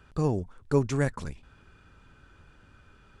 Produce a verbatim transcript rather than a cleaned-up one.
Go, go directly.